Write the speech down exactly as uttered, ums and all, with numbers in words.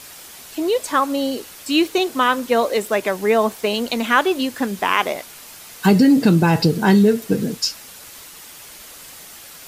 Can you tell me, do you think mom guilt is like a real thing, and how did you combat it? I didn't combat it. I lived with it.